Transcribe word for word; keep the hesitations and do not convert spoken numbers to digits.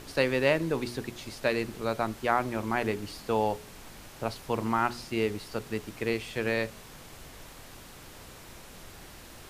stai vedendo, visto che ci stai dentro da tanti anni, ormai l'hai visto trasformarsi, hai visto atleti crescere.